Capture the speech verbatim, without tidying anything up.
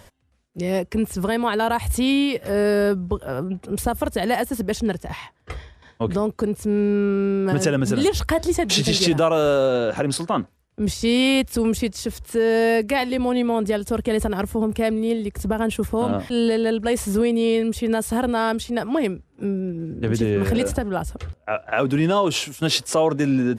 كنت فريمون على راحتي مسافرت على اساس باش نرتاح دونك كنت م... مثلا مثلا ليش قالت لي مشيتي شتي دار حريم السلطان مشيت ومشيت شفت كاع لي مونيمون ديال تركيا اللي تنعرفوهم كاملين اللي كنت باغا نشوفهم آه. البلايص زوينين مشينا سهرنا مشينا المهم ما خليت حتى بلاصه عاودوا لينا واش شفنا شي تصاور ديال